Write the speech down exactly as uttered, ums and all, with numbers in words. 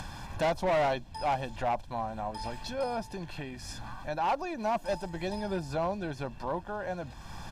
That's why I, I had dropped mine. I was like, just in case. And oddly enough, at the beginning of the zone, there's a broker and a